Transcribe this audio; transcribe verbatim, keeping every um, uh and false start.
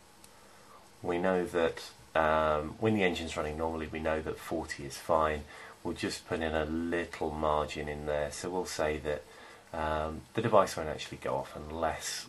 We know that um, when the engine's running normally, we know that forty is fine. We'll just put in a little margin in there, so we'll say that um, the device won't actually go off unless